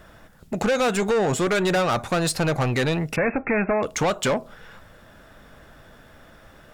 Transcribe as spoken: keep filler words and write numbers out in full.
뭐 그래가지고 소련이랑 아프가니스탄의 관계는 계속해서 좋았죠.